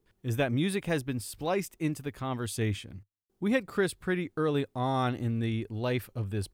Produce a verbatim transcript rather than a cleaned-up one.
is that music has been spliced into the conversation. We had Chris pretty early on in the life of this